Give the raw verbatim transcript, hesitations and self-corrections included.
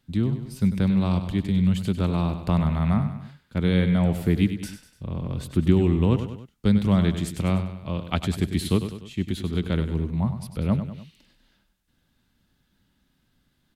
Suntem la prietenii noștri de la Tananana, care ne-au oferit uh, studioul lor pentru a înregistra uh, acest episod și episoadele care vor urma, sperăm.